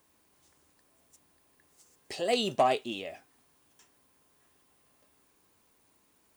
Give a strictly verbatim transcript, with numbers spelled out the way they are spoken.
Play by ear.